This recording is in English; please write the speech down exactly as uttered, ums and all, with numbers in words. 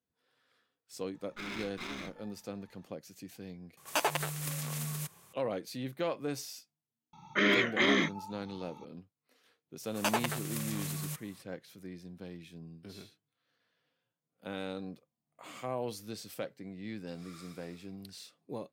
So that, yeah, I understand the complexity thing. All right, so you've got this thing that happens nine eleven that's then immediately used as a pretext for these invasions. Mm-hmm. And how's this affecting you then, these invasions? Well,